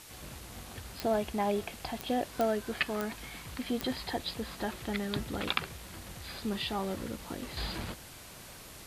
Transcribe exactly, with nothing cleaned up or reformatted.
So like now you could touch it, but like before, if you just touch the stuff, then it would like smush all over the place.